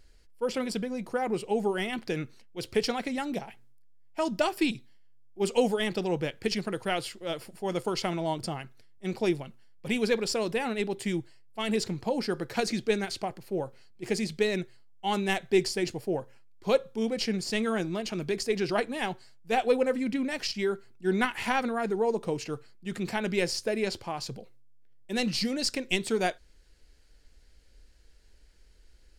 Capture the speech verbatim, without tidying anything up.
First time against a big league crowd, was overamped and was pitching like a young guy. Hell, Duffy was overamped a little bit, pitching in front of crowds uh, for the first time in a long time in Cleveland. But he was able to settle down and able to find his composure because he's been in that spot before, because he's been on that big stage before. Put Bubic and Singer and Lynch on the big stages right now. That way, whenever you do next year, you're not having to ride the roller coaster. You can kind of be as steady as possible. And then Junis can enter that